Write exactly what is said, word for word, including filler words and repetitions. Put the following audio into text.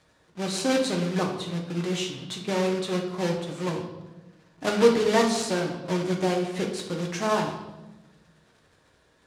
were certainly not in a condition to go into a court of law, and would be less so on the day fixed for the trial.